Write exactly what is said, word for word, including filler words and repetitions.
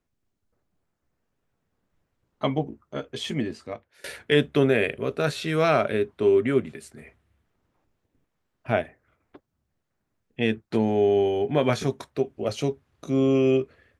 あ、僕、あ、趣味ですか？えっとね、私は、えっと、料理ですね。はい。えっと、まあ、和食と、和食